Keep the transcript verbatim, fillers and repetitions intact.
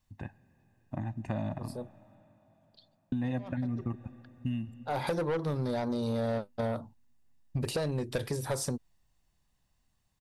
انت انت بالظبط. اللي هي بتعمل الدور ده. امم. حلو برضه ان يعني آه، بتلاقي ان التركيز اتحسن